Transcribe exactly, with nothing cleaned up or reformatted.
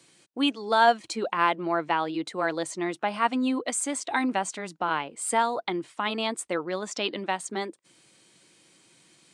We'd love to add more value to our listeners by having you assist our investors buy, sell, and finance their real estate investments.